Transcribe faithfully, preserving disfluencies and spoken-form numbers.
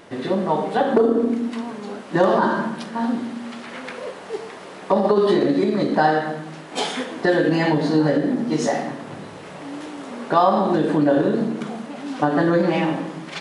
Chỗ nộp rất đúng, đúng không ạ? Có một câu chuyện dưới miền Tây cho được nghe một sư lĩnh chia sẻ. Có một người phụ nữ và ta nuôi heo.